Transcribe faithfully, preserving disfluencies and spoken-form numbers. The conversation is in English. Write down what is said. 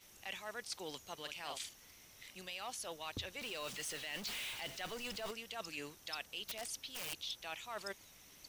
at Harvard School of Public Health. You may also watch a video of this event at w w w dot h s p h dot harvard